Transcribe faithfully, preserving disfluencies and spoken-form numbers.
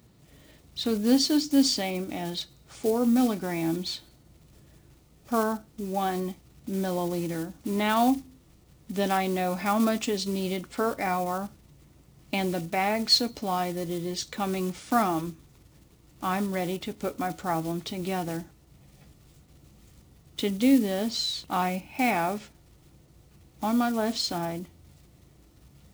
So this is the same as four milligrams per one milliliter. Now that I know how much is needed per hour and the bag supply that it is coming from, I'm ready to put my problem together. To do this, I have on my left side